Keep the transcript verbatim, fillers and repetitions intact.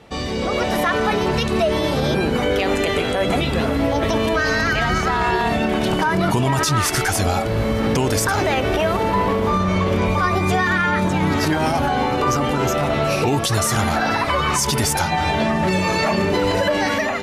僕と散歩に行ってきていい？気をつけていっといて。行ってきます。いらっしゃい。この街に吹く風はどうですか？そうだよ、行くよ。こんにちは。こんにちは。お散歩ですか？大きな空は好きですか？